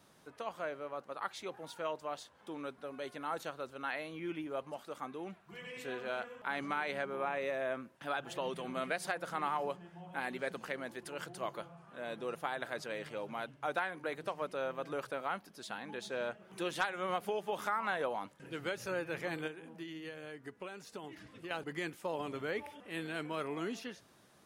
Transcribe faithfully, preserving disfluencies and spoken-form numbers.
Er toch even wat, wat actie op ons veld was toen het er een beetje naar uitzag dat we na één juli wat mochten gaan doen. Dus uh, eind mei hebben wij, uh, hebben wij besloten om een wedstrijd te gaan houden. Uh, die werd op een gegeven moment weer teruggetrokken uh, door de veiligheidsregio. Maar uiteindelijk bleek er toch wat, uh, wat lucht en ruimte te zijn. Dus uh, toen zijn we maar vol voor gegaan, uh, Johan. De wedstrijdagenda die uh, gepland stond, ja, begint volgende week in uh, Morgen Lunches.